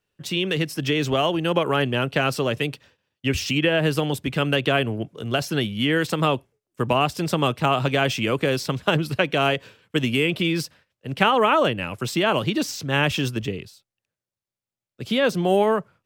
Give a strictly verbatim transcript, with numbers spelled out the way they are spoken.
team that hits the J as well. We know about Ryan Mountcastle. I think Yoshida has almost become that guy in, in less than a year somehow for Boston. Somehow Higashioka is sometimes that guy for the Yankees. And Cal Raleigh now for Seattle. He just smashes the Jays. Like he has more